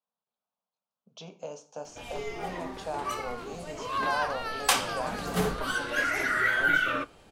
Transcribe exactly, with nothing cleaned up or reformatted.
Ĝi estas en unu ĉambro, diris Klaro leviĝante.